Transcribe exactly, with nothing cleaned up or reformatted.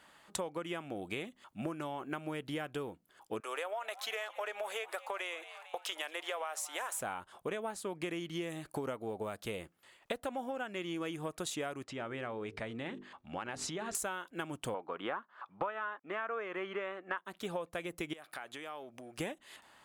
Tongoria muge muno na mwendia andu undu uria wonekire uri muhinga kuri ukinyaniria wa siasa uria wacungiriirie kuragwo gwake. Eta muhuraniri wa ihoto cia aruti a wira uikaine mwana siasa na mutongoria Mboya ni aruireire na akihota giti gia kanjo ya ubunge